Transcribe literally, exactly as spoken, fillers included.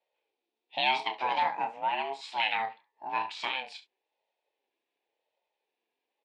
He is the brother of Ronald Slater, rock science